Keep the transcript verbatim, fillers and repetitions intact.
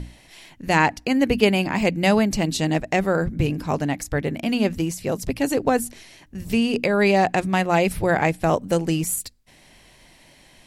that in the beginning, I had no intention of ever being called an expert in any of these fields because it was the area of my life where I felt the least